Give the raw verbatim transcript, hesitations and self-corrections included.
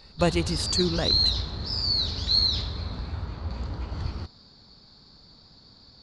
but it is too late.